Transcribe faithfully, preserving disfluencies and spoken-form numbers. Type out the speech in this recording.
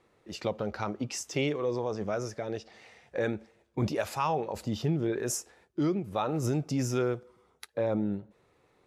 Ich glaube, dann kam X T oder sowas, ich weiß es gar nicht. Ähm, und die Erfahrung, auf die ich hin will, ist, irgendwann sind diese, ähm,